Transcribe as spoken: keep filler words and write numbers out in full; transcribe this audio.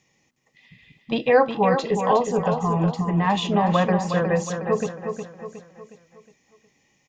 The airport is also the home to the National Weather Service Pocatello.